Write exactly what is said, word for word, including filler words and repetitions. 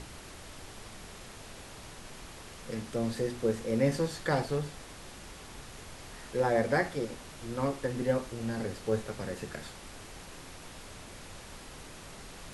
Entonces, pues en esos casos, la verdad que no tendría una respuesta para ese caso.